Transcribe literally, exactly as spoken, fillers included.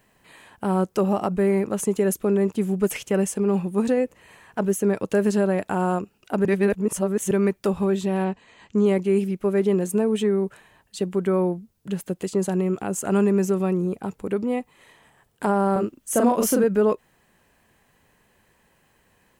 a toho, aby vlastně ti respondenti vůbec chtěli se mnou hovořit, aby se mi otevřeli a aby vyslali svědomí toho, že nijak jejich výpovědi nezneužiju, že budou dostatečně zanonymizovaní a podobně. A samo o sobě bylo